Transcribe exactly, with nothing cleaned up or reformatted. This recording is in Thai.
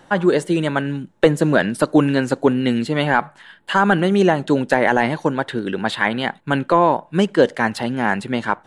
ยู เอส ดี เนี่ยมันเป็นเสมือนสกุลเงินสกุลหนึ่งใช่ไหมครับถ้ามันไม่มีแรงจูงใจอะไรให้คนมาถือหรือมาใช้เนี่ยมันก็ไม่เกิดการใช้งานใช่ไหมครับ